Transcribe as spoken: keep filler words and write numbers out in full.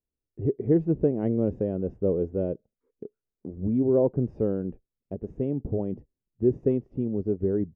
here's the thing I'm going to say on this, though, is that we were all concerned at the same point. This Saints team was a very